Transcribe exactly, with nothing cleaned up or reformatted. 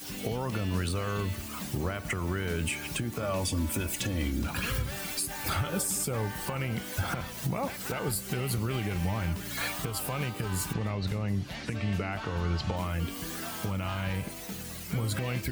Oregon Reserve, Raptor Ridge, two thousand fifteen. That's so funny. Well, that was it was a really good wine. It was funny because when I was going, thinking back over this blind, when I was going through